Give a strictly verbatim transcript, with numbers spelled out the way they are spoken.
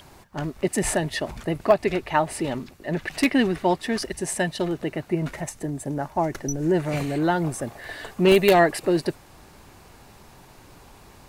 Um, it's essential. They've got to get calcium. And particularly with vultures, it's essential that they get the intestines and the heart and the liver and the lungs, and maybe are exposed to